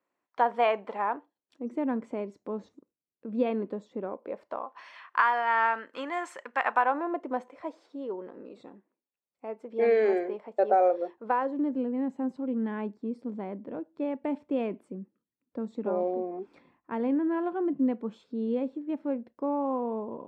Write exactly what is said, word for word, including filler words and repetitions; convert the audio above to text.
τα δέντρα. Δεν ξέρω αν ξέρεις πώς βγαίνει το σιρόπι αυτό. Αλλά είναι παρόμοιο με τη μαστίχα χείου, νομίζω. Έτσι βγαίνει mm, η μαστίχα χείου. Βάζουν δηλαδή ένα σαν σωληνάκι στο δέντρο και πέφτει έτσι το σιρόπι. Mm. Αλλά είναι ανάλογα με την εποχή, έχει διαφορετικό